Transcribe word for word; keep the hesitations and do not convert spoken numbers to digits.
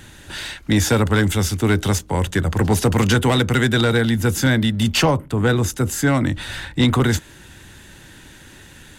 Ministero per le infrastrutture e trasporti. La proposta progettuale prevede la realizzazione di diciotto velostazioni in corrispondenza